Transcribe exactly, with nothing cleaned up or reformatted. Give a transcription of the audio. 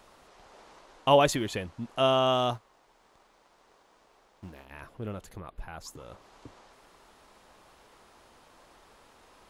Oh, I see what you're saying. Uh, nah, we don't have to come out past the...